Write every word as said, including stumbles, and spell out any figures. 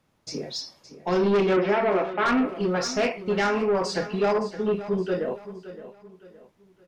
O li alleujava la fam i m'assec tirant-lo al sequiol li puntelló.